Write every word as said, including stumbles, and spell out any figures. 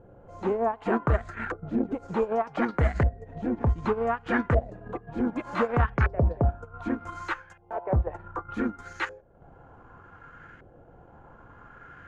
Yeah, I keep that. Yeah, I keep that. Yeah, I keep that. Yeah, I got that. I got that.